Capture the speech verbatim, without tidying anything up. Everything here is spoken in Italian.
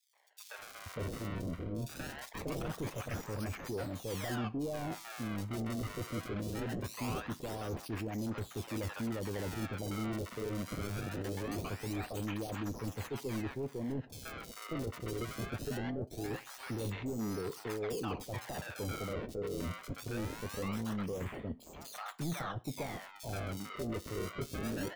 Questo sarà formazione, cioè dall'idea di un istituto di artistica esclusivamente speculativa dove la gente va lì, lo sente, dove le cose di fare miliardi in conto sotto e quello che sta succedendo è che le aziende e le start-up come Prince, come Moonbird, in pratica eh, quello che succede